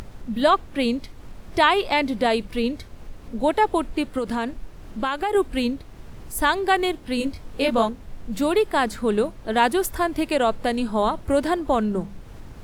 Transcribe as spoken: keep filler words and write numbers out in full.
Block print, tie and dye print, gotapatti প্রধান, Bagru print, Sanganer print এবং জরি কাজ হল রাজস্থান থেকে রপ্তানি হওয়া প্রধান পণ্য।